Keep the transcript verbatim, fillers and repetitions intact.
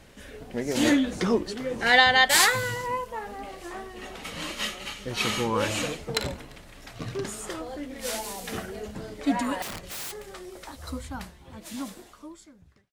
Make it ghost. Da, da, da, da, da. It's your boy. So Dude, do it. Closer. Like, no, closer.